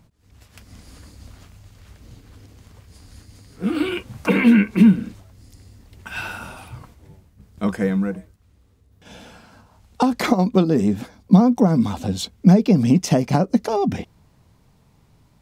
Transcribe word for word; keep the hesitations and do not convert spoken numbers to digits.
Okay, I'm ready. I can't believe my grandmother's making me take out the garbage.